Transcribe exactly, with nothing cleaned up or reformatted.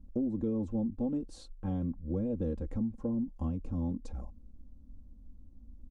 All the girls want bonnets, and where they're to come from I can't tell.